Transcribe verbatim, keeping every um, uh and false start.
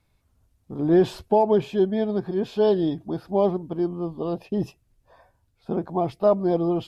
Лишь с помощью мирных решений мы сможем предотвратить широкомасштабные разрушения.